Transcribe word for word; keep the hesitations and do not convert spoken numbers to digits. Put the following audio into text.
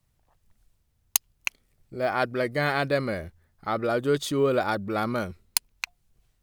Le agble gã aɖe me, abladzotiwo le agblea me.